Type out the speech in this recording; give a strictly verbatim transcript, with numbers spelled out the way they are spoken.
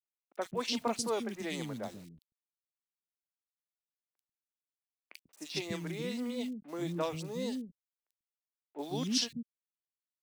Так очень простое определение мы дали. С течением времени мы должны улучшить